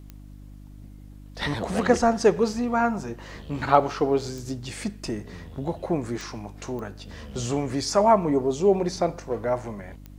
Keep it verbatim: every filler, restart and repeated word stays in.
kuvuga za nzego z'ibanze nta bushobozi zigifite bwo kumvisha umuturage zumvisa wa muyobozi wo muri central government